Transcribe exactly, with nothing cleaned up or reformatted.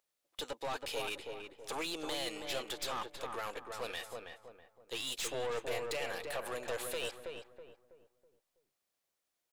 To the blockade, three men jumped atop the grounded Plymouth. They each wore a bandana covering their face.